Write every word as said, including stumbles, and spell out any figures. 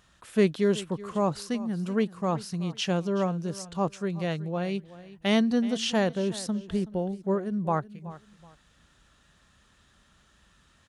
Figures were crossing and recrossing each other on this tottering gangway, and in the shadows some people were embarking.